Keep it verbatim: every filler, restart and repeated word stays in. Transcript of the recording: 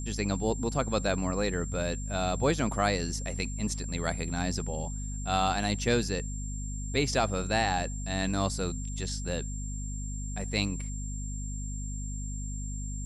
interesting. We'll we'll talk about that more later. But uh, Boys Don't Cry is, I think, instantly recognizable, uh, and I chose it based off of that, and also just that I think